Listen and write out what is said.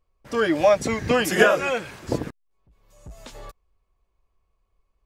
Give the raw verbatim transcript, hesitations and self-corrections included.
Three, one, two, three. Together.